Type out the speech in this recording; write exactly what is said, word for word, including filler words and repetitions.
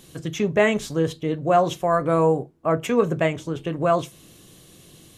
The two banks listed, Wells Fargo, or two of the banks listed, Wells